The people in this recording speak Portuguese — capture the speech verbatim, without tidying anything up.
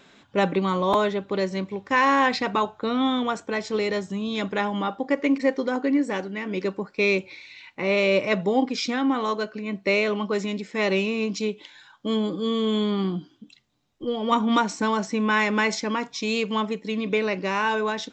para abrir uma loja, por exemplo, caixa, balcão, as prateleirazinhas para arrumar, porque tem que ser tudo organizado, né, amiga? Porque é, é bom que chama logo a clientela, uma coisinha diferente, um, um- uma arrumação assim mais, mais chamativa, uma vitrine bem legal. Eu acho